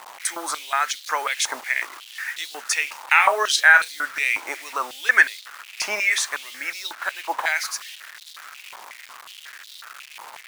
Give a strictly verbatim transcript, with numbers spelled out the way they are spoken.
Tools and Logic Pro X Companion. It will take hours out of your day. It will eliminate tedious and remedial technical tasks